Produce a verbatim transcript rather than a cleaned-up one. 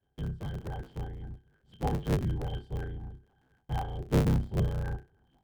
Inside Wrestling, Sponsor U Wrestling, uh, The Wrestler,